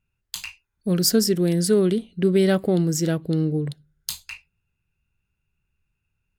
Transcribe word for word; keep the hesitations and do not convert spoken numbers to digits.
Olusozi Rwenzori lubeerako omuzira kungulu.